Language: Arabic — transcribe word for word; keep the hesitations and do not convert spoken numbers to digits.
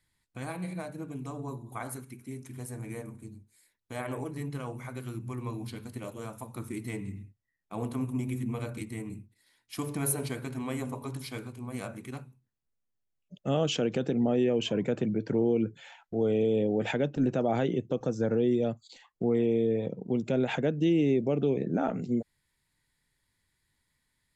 فيعني احنا عندنا بندور وعايزك تجتهد في كذا مجال وكده. فيعني قول لي انت لو حاجه غير البوليمر وشركات الادويه هتفكر في ايه تاني؟ او انت ممكن يجي في دماغك ايه تاني؟ شفت مثلا شركات الميه؟ فكرت في شركات الميه قبل كده؟ اه، شركات المية وشركات البترول و- والحاجات اللي تبع هيئة الطاقة الذرية و- والحاجات دي برضو لا